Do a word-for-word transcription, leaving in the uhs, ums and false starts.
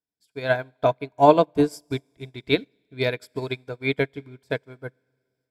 where I am talking all of this bit in detail. We are exploring the weight attribute set web